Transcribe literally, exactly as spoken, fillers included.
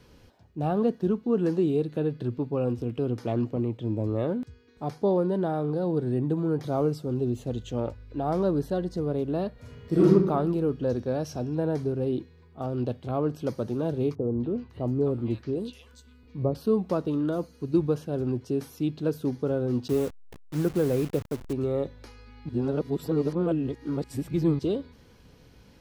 நாங்கள் திருப்பூர்லேருந்து ஏற்காடு ட்ரிப்பு போகலான்னு சொல்லிட்டு ஒரு பிளான் பண்ணிகிட்டு இருந்தாங்க. அப்போது வந்து நாங்கள் ஒரு ரெண்டு மூணு ட்ராவல்ஸ் வந்து விசாரித்தோம். நாங்கள் விசாரித்த வரையில் திருப்பூர் காங்கி ரோட்டில் இருக்கிற சந்தனதுரை அந்த ட்ராவல்ஸில் பார்த்திங்கன்னா ரேட்டு வந்து கம்மியாக இருந்துச்சு. பஸ்ஸும் பார்த்திங்கன்னா புது பஸ்ஸாக இருந்துச்சு, சீட்டில் சூப்பராக இருந்துச்சு, உள்ளுக்குள்ளே லைட் எஃபெக்டிங்கு ஜெனரலாக புதுசாக இருந்துச்சு.